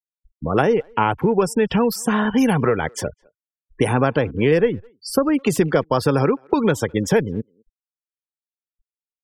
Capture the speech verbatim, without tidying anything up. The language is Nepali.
मलाई आफू बस्ने ठाउँ साह्रै राम्रो लाग्छ। त्यहाँबाट हिँडेरै सबै किसिमका पसलहरू पुग्न सकिन्छ नि।